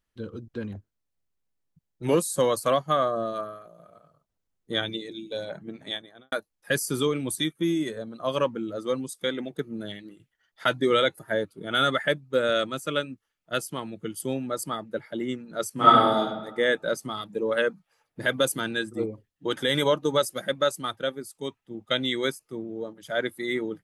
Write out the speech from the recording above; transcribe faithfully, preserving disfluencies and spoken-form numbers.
ده الدنيا. بص هو صراحة يعني ال... من يعني انا تحس ذوقي الموسيقي من اغرب الاذواق الموسيقية اللي ممكن يعني حد يقولها لك في حياته. يعني انا بحب آه، مثلا اسمع ام كلثوم، اسمع عبد الحليم، اسمع نجاة، اسمع عبد الوهاب. بحب اسمع الناس دي. ايوه. وتلاقيني برضو بس بحب اسمع ترافيس سكوت وكاني ويست ومش عارف ايه